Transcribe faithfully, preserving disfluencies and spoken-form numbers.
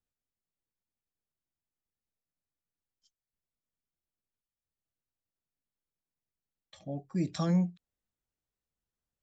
得意短、